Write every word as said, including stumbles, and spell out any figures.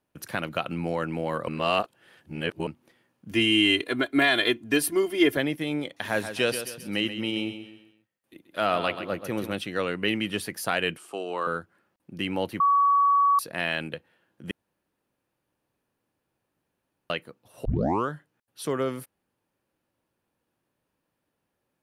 it's kind of gotten more and more um, and it will. The man, it, this movie, if anything, has, has just, just made me, uh, uh, like, like like Tim was mentioning earlier, made me just excited for the multi and the like horror sort of